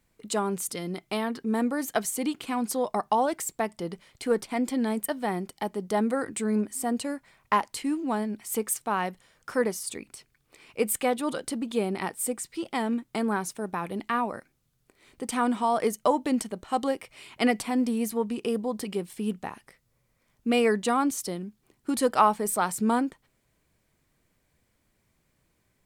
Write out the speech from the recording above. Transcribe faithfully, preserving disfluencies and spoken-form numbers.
Johnston, and members of City Council are all expected to attend tonight's event at the Denver Dream Center at two one six five Curtis Street. It's scheduled to begin at six p.m. and last for about an hour. The town hall is open to the public, and attendees will be able to give feedback. Mayor Johnston, who took office last month,